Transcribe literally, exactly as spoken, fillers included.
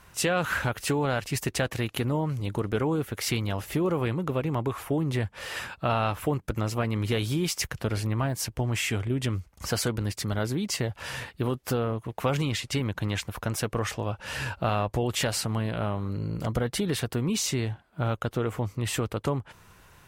гостях актеры, артисты театра и кино Егор Бероев и Ксения Алферова, и мы говорим об их фонде, фонд под названием «Я есть», который занимается помощью людям с особенностями развития. И вот к важнейшей теме, конечно, в конце прошлого полчаса мы обратились, о той миссии, которую фонд несет, о том,